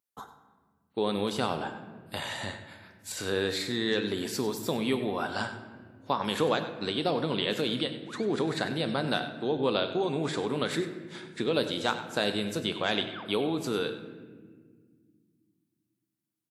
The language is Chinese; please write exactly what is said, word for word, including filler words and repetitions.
国奴笑了，此事李素送于我了。话没说完，雷道正脸色一变，出手闪电般的夺过了郭奴手中的诗，折了几下，塞进自己怀里，由自